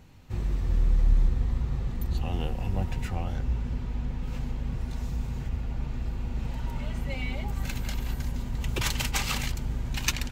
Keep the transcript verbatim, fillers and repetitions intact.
So I'd like to try it.